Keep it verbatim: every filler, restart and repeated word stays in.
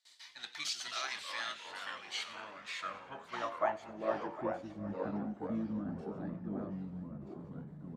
And the pieces that I have found are fairly small, and so hopefully I'll find some larger pieces when I come and feed my